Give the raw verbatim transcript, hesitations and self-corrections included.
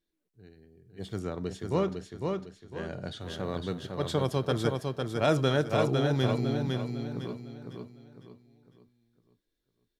יש לזה הרבה סיבות, סיבות, יש עכשיו הרבה בדיחות שרצות על זה, ואז באמת, ואז באמת,